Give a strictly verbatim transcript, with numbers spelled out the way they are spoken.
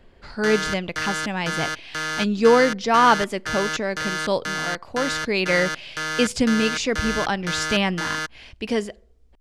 encourage them to customize it. And your job as a coach or a consultant or a course creator is to make sure people understand that. Because